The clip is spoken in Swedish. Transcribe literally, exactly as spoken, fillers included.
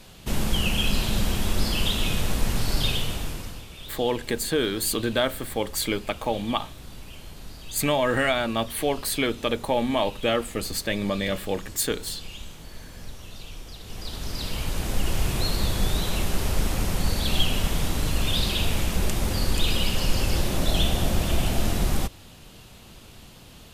Folkets hus, och det är därför folk slutar komma. Snarare än att folk slutade komma och därför så stänger man ner Folkets hus.